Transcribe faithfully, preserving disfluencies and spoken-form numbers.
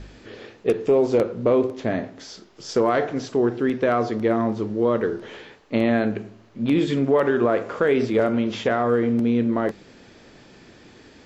It fills up both tanks. So I can store three thousand gallons of water. And using water like crazy, I mean showering me and my